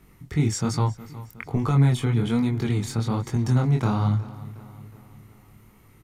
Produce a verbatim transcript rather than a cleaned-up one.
옆에 있어서 공감해줄 요정님들이 있어서 든든합니다.